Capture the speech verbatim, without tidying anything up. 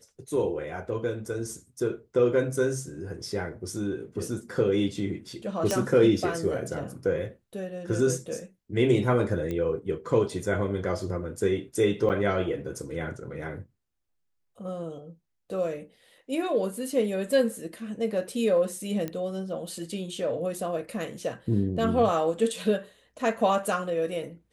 作为啊，都跟真实，就都跟真实很像，不是不是刻意去写，不是刻意写出来这样子，对对对。可是明明他们可能有有 coach 在后面告诉他们这一这一段要演的怎么样怎么样。嗯，对，因为我之前有一阵子看那个 T L C 很多那种实境秀，我会稍微看一下，嗯，但后来我就觉得太夸张了，有点